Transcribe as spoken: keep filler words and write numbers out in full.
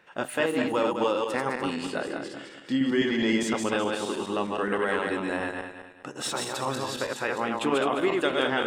are fairly well worked out these days. Do you really need someone else sort of lumbering around in there? But at the same time, as a spectator, I enjoy it. I really don't know how